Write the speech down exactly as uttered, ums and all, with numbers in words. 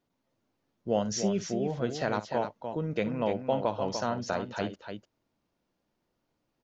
黃師傅去赤鱲角觀景路幫個後生仔睇睇